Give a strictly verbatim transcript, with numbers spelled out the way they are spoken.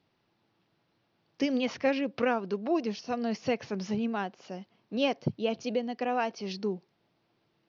Ты мне скажи правду, будешь со мной сексом заниматься? Нет, я тебя на кровати жду.